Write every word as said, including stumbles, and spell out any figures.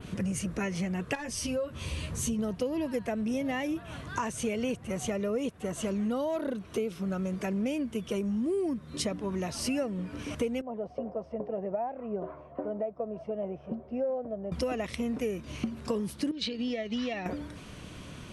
principal Gian Atasio, sino todo lo que también hay hacia el este, hacia el oeste, hacia el norte fundamentalmente, que hay mucha población. Tenemos los cinco centros de barrio, donde hay comisiones de gestión, donde toda la gente construye día a día